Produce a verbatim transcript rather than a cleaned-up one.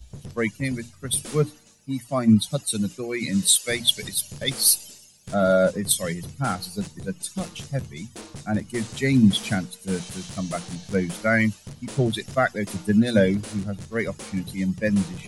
break-in with Chris Wood. He finds Hudson Odoi in space, but his pace, uh, it's, sorry, his pass is a, is a touch heavy, and it gives James a chance to, to come back and close down. He pulls it back though to Danilo, who has a great opportunity and bends his